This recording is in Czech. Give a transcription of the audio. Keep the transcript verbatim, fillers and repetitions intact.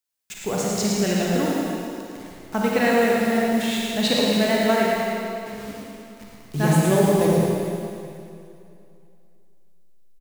asi tři sta milimetrů a vykrajujeme už naše oblíbené tvary. Jak dlouho